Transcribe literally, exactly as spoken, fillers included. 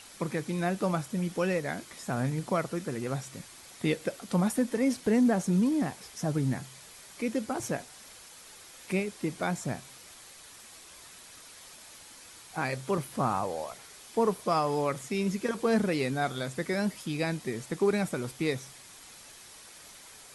Porque al final tomaste mi polera, que estaba en mi cuarto, y te la llevaste. Te, te, tomaste tres prendas mías, Sabrina. ¿Qué te pasa? ¿Qué te pasa? Ay, por favor. Por favor. Sí, ni siquiera puedes rellenarlas. Te quedan gigantes. Te cubren hasta los pies.